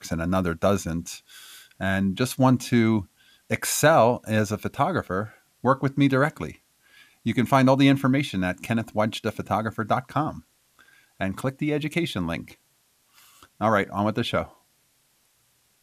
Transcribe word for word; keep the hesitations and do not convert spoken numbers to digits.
and another doesn't, and just want to excel as a photographer, work with me directly. You can find all the information at kenneth wajda photographer dot com and click the education link. All right, on with the show.